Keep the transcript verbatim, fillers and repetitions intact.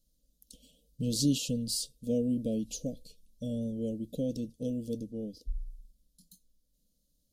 Musicians vary by track and were recorded all over the world.